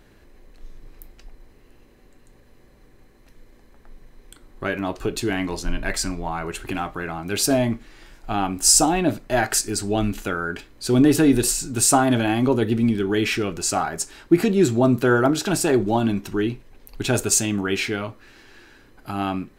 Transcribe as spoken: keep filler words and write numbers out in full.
Right, and I'll put two angles in it, x and y, which we can operate on. They're saying um, sine of x is one third. So when they tell you this, the sine of an angle, they're giving you the ratio of the sides. We could use one third. I'm just going to say one and three, which has the same ratio. Um,